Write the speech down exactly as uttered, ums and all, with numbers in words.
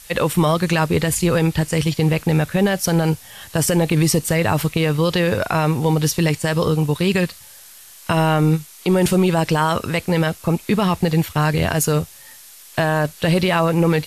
Nicht auf morgen glaube ich, dass sie eben tatsächlich den wegnehmen können, sondern dass dann eine gewisse Zeit auch vergehen würde, ähm, wo man das vielleicht selber irgendwo regelt. Ähm, immerhin für mich war klar, wegnehmen kommt überhaupt nicht in Frage. Also äh, da hätte ich auch nochmal